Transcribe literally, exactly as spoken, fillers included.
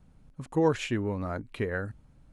Of course she will not care.